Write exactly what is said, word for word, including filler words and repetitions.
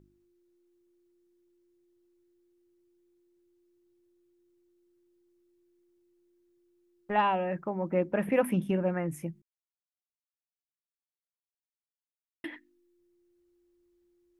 Claro, es como que prefiero fingir demencia.